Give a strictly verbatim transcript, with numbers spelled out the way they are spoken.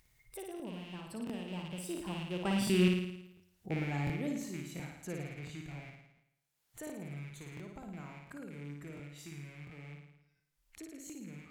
这跟我们脑中的两个系统有关系。我们来认识一下这两个系统。在我们左右半脑各有一个杏仁核，这个杏仁